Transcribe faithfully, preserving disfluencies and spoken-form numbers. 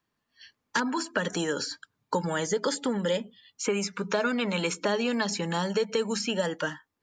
Ambos partidos, como es de costumbre, se disputaron en el Estadio Nacional de Tegucigalpa.